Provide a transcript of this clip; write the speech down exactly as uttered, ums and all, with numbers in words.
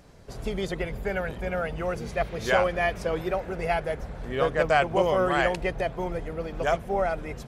T Vs are getting thinner and thinner, and yours is definitely yeah. showing that. So you don't really have that. You don't the, get the, that the woofer, boom. Right. You don't get that boom that you're really looking yep. for out of the